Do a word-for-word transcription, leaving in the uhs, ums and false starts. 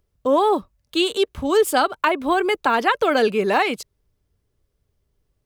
ओह! की ई फूलसभ आइ भोरमे ताजा तोड़ल गेल अछि?